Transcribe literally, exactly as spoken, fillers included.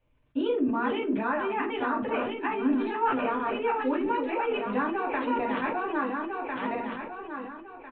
ᱤᱧ ᱢᱟᱨᱮᱱ ᱜᱟᱲ ᱨᱮᱭᱟᱜ ᱠᱟᱸᱛ ᱨᱮ ᱟᱭᱢᱟ ᱮᱥᱤᱰ ᱨᱮᱭᱟᱜ ᱯᱚᱨᱤᱢᱟᱱ ᱨᱮᱭᱟᱜ ᱡᱟᱸᱜᱟᱣ ᱛᱟᱦᱮᱸ ᱠᱟᱱᱟ ᱟᱨ